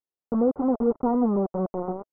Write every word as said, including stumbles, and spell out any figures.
For making of your time and making believe.